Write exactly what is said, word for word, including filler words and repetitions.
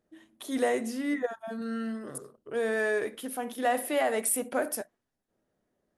qu'il a dû, euh, euh, qu'il, enfin, qu'il a fait avec ses potes.